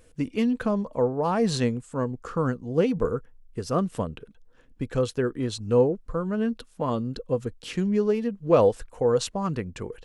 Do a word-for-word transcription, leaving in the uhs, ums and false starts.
The income arising from current labor is unfunded because there is no permanent fund of accumulated wealth corresponding to it.